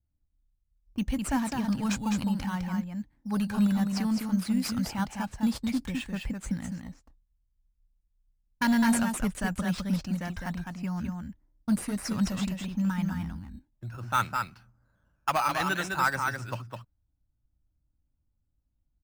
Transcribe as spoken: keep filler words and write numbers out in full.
Die Pizza hat ihren Ursprung in Italien, wo die Kombination von süß und herzhaft nicht typisch für Pizzen ist. Ananas auf Pizza bricht mit dieser Tradition und führt zu unterschiedlichen Meinungen. Interessant. Aber am Ende des Tages ist es doch